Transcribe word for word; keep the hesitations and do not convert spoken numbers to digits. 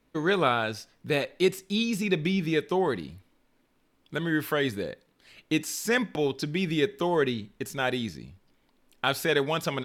realize that it's easy to be the authority. Let me rephrase that. It's simple to be the authority. It's not easy. I've said it one time